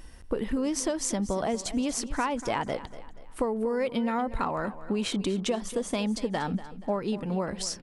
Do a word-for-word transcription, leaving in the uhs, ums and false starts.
But who is so simple as to be surprised at it? For were it in our power, we should do just the same to them, or even worse.